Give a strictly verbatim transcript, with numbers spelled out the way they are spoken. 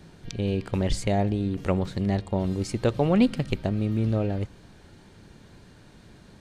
eh, comercial y promocional con Luisito Comunica, que también vino la vez